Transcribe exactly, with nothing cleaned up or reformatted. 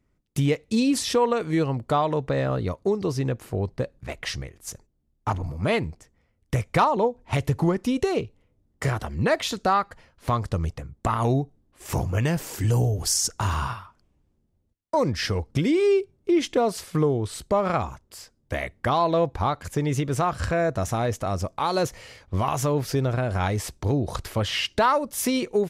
Die Eisscholle würde Carlo Bär ja unter seinen Pfoten wegschmelzen. Aber Moment, der Carlo hat eine gute Idee. Gerade am nächsten Tag fängt er mit dem Bau von einem Floß an. Und schon gleich ist das Floß parat. Der Carlo packt seine sieben Sachen, das heisst also alles, was er auf seiner Reise braucht, verstaut sie auf